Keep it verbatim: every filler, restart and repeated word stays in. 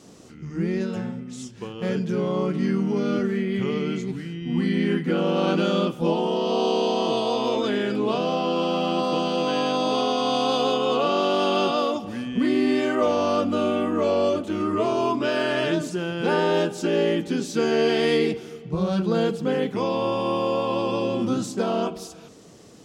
Relax and don't you worry, 'cause we're gonna fall in love. We're on the road to romance, that's safe to say, but let's make all the stops